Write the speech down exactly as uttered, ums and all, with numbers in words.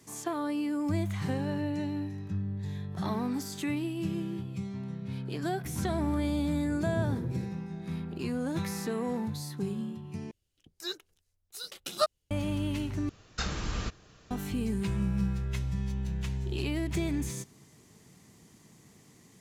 Saw you with her on the street. You look so in love, you look so sweet. Take off you, you didn't